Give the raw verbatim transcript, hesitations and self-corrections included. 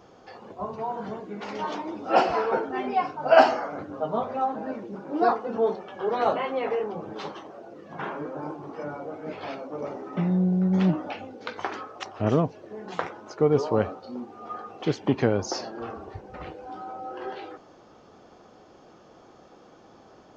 Tamam ya. Yaptı bol. Uğra. Ben niye vermeyeyim? I don't know. Let's go this way. Just because.